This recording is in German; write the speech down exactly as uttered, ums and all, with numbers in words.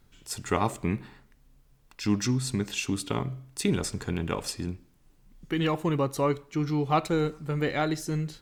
zu draften, Juju Smith-Schuster ziehen lassen können in der Offseason. Bin ich auch von überzeugt. Juju hatte, wenn wir ehrlich sind,